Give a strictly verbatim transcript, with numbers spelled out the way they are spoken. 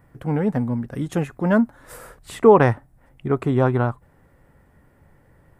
대통령이 된 겁니다. 이천십구 년 칠월에 이렇게 이야기를 하고